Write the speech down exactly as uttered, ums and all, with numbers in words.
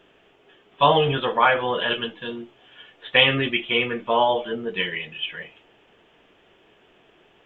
Following his arrival in Edmonton, Stanley became involved in the dairy industry.